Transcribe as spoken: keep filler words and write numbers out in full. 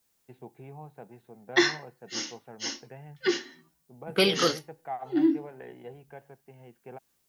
सभी सुखी हों, सभी सुंदर हों और सभी शोषण मुक्त रहें। तो बस बिल्कुल। यही सब कामना केवल यही कर सकते हैं, इसके अलावा